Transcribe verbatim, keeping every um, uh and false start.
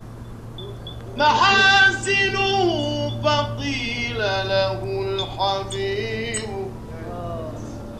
محاسنه فقيل له الحبيب